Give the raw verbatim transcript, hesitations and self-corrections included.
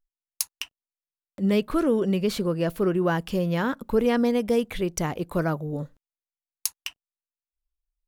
Nakuru nĩ gĩcigo gĩa bũrũri wa Kenya kũrĩa Menengai Crater ĩkoragwo.